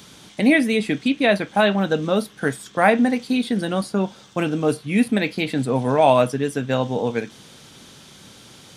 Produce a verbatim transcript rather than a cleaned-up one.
And here's the issue. P P Is are probably one of the most prescribed medications and also one of the most used medications overall, as it is available over the